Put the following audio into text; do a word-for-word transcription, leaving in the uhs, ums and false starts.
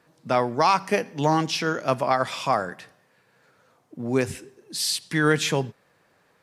the rocket launcher of our heart with spiritual